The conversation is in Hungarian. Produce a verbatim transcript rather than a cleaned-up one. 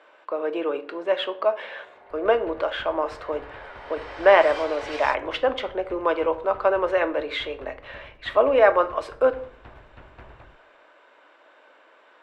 vagy írói túlzásokkal, hogy megmutassam azt, hogy, hogy merre van az irány. Most nem csak nekünk magyaroknak, hanem az emberiségnek. És valójában az öt